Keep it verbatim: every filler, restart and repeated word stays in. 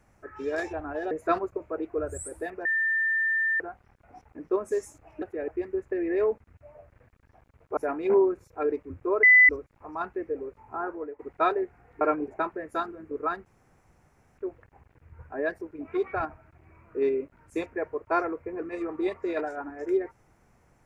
actividades ganaderas. Estamos con parícolas de petén, ¿verdad? Entonces, viendo este video, para amigos agricultores, los amantes de los árboles frutales, para mí están pensando en su rancho, allá en su finquita, eh, siempre aportar a lo que es el medio ambiente y a la ganadería.